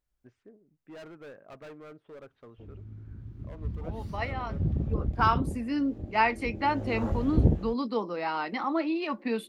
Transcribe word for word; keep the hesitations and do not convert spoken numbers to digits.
Bir yerde de aday mühendis olarak çalışıyorum. Ondan sonra o bayağı tam sizin gerçekten temponuz dolu dolu yani ama iyi yapıyorsunuz.